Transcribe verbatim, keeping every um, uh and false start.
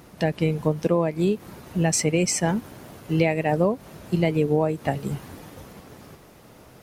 La que encontró allí la cereza le agradó y la llevó a Italia.